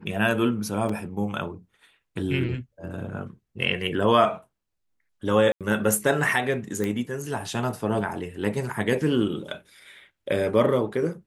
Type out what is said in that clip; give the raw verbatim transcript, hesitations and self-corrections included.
يعني انا دول بصراحه بحبهم قوي. ال... امم. آه يعني اللي هو اللي هو بستنى حاجه زي دي تنزل عشان اتفرج عليها، لكن الحاجات ال... آه بره وكده